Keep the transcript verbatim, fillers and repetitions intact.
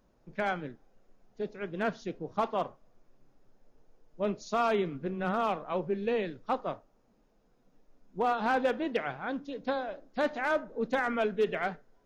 كامل، تتعب نفسك وخطر، وانت صايم في النهار أو في الليل خطر. وهذا بدعة، أنت تتعب وتعمل بدعة